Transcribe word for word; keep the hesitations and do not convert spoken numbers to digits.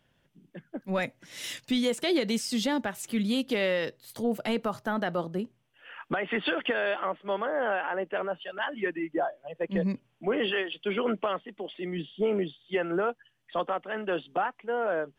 Oui. Puis, est-ce qu'il y a des sujets en particulier que tu trouves importants d'aborder? Bien, c'est sûr qu'en ce moment, à l'international, il y a des guerres. Hein. Fait que mm-hmm. moi, j'ai, j'ai toujours une pensée pour ces musiciens et musiciennes-là qui sont en train de se battre. Là.